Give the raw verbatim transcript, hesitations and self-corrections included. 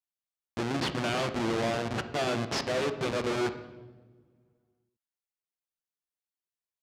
at least for now, be relying on Skype and other